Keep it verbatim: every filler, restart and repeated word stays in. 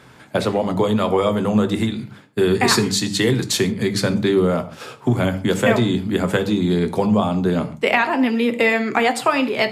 Altså, hvor man går ind og rører ved nogle af de helt øh, ja. essentielle ting, ikke sandt? Det er jo, huha, vi har fat i, vi har fat i øh, grundvaren der. Det er der nemlig, øhm, og jeg tror egentlig, at